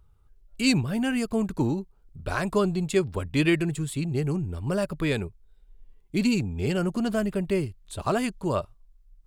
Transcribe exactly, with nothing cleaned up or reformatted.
ఈ మైనర్ ఎకౌంటుకు బ్యాంకు అందించే వడ్డీ రేటును చూసి నేను నమ్మలేకపోయాను. ఇది నేను అనుకున్న దానికంటే చాలా ఎక్కువ!